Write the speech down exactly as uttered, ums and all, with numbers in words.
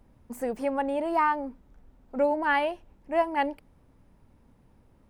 หนังสือพิมพ์วันนี้หรือยังรู้ไหมเรื่องนั้น